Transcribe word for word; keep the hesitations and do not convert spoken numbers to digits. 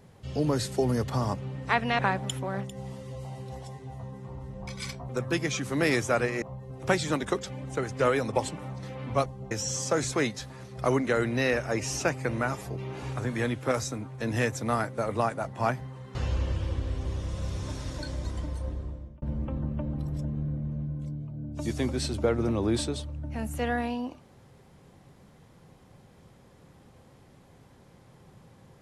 Almost falling apart. I've never had before. The big issue for me is that it, the pastry's undercooked, so it's doughy on the bottom, but it's so sweet, I wouldn't go near a second mouthful. I think the only person in here tonight that would like that pie. Do you think this is better than Elise's? Considering